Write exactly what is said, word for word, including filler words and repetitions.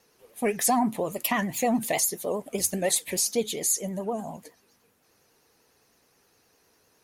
For example, the Cannes Film Festival is the most prestigious in the world.